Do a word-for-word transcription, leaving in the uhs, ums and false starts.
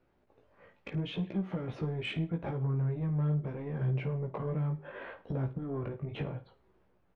که به شکل فرسایشی به توانایی من برای انجام کارم لطمه وارد می‌کرد.